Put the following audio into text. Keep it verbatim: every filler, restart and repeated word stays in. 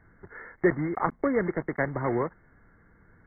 Jadi, apa yang dikatakan bahawa